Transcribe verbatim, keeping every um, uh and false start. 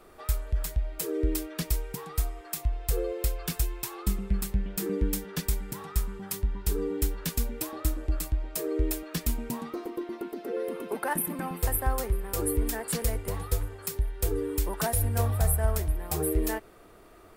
Ukasi no mfasa wena usina chelete. Ukasi no mfasa wena usina